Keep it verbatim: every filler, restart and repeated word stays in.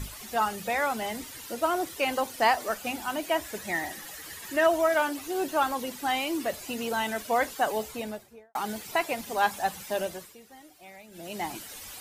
John Barrowman was on the Scandal set working on a guest appearance. No word on who John will be playing, but T V Line reports that we'll see him appear on the second to last episode of the season, airing May ninth.